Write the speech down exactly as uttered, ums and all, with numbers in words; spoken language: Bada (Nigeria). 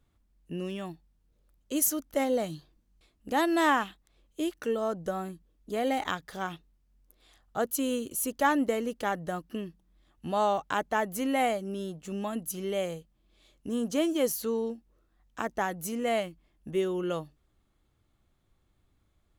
Nunyo isutele Ghana iklo don yele Accra oti sika ndeli kadankun mo atadile ni jumondile ni jenjesu atadile beolo